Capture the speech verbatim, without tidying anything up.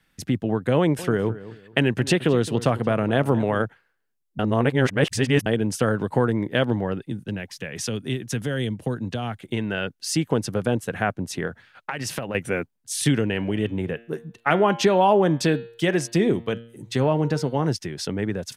people were going through, and in particular, as we'll talk about on Evermore, and and started recording Evermore the next day. So it's a very important doc in the sequence of events that happens here. I just felt like the pseudonym, we didn't need it. I want Joe Alwyn to get his due, but Joe Alwyn doesn't want his due, so maybe that's